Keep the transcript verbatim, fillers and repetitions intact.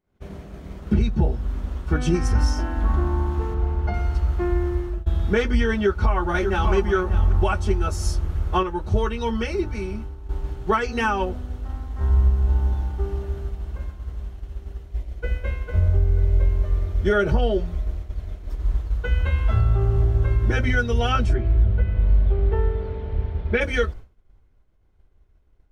people for Jesus. Maybe you're in your car right now. Maybe you're watching us on a recording, or maybe right now you're at home. Maybe you're in the laundry. Maybe you're